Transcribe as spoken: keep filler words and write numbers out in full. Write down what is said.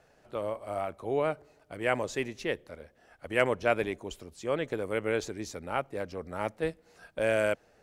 A Alcoa abbiamo sedici ettari, abbiamo già delle costruzioni che dovrebbero essere risanate, aggiornate. Eh,